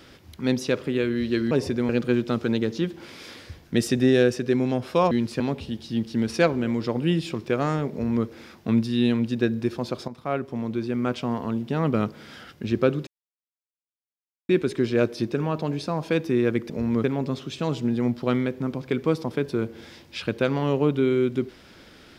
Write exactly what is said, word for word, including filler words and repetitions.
Même si après il y a eu, il y a eu, et c'est des résultats un peu négatifs. Mais c'est des, c'est des moments forts, une série qui, qui, qui me servent, même aujourd'hui, sur le terrain. On me, on me dit, on me dit d'être défenseur central pour mon deuxième match en, en Ligue un. Ben, j'ai pas douté. Parce que j'ai, j'ai tellement attendu ça, en fait. Et avec on me, tellement d'insouciance, je me dis, on pourrait me mettre n'importe quel poste. En fait, euh, je serais tellement heureux de... de